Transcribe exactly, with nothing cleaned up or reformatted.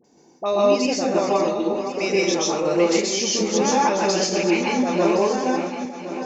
El dia que porto, Pedro Salvador, suposà el descobriment de l'orde